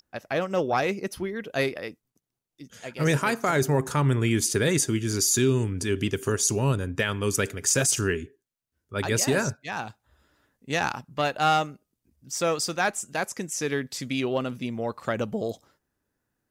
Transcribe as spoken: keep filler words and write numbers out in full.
I, I don't know why it's weird. I I, I, guess I mean, Hi-Fi is more commonly used today, so we just assumed it would be the first one and downloads like an accessory. I guess, I guess yeah, yeah, yeah. But um, so so that's that's considered to be one of the more credible